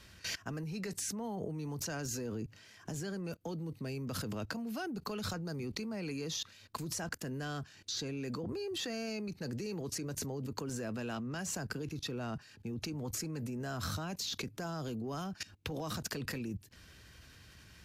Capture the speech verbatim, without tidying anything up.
המנהיג עצמו הוא ממוצא הזרי. הזרים מאוד מוטמעים בחברה. כמובן, בכל אחד מהמיעוטים האלה יש קבוצה קטנה של גורמים שמתנגדים, רוצים עצמאות וכל זה, אבל המסה הקריטית של המיעוטים רוצים מדינה אחת, שקטה, רגועה, פורחת כלכלית.